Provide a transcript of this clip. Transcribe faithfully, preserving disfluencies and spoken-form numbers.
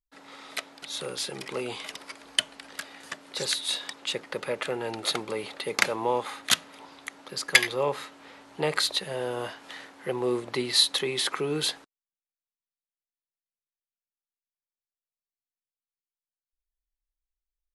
So simply just check the pattern and simply take them off. This comes off. Next, uh, remove these three screws.